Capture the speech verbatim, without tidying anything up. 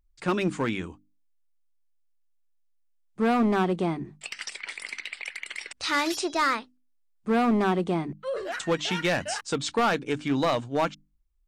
Coming for you. Bro, not again. Time to die. Bro, not again. That's what she gets. Subscribe if you love watching.